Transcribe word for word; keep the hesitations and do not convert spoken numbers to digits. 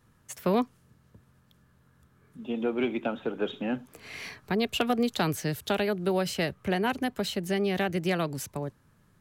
Dzień dobry, witam serdecznie. Panie przewodniczący, wczoraj odbyło się plenarne posiedzenie Rady Dialogu Społecznego.